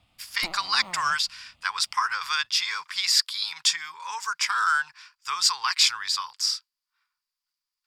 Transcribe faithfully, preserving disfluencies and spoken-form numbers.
fake oh. electors that was part of a G O P scheme to overturn those election results.